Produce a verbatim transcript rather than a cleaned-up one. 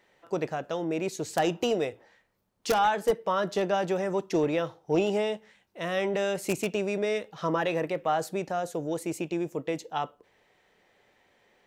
आपको दिखाता हूं मेरी सोसाइटी में चार से पांच जगह जो है वो चोरियां हुई हैं एंड सीसीटीवी में हमारे घर के पास भी था, सो वो सीसीटीवी फुटेज आप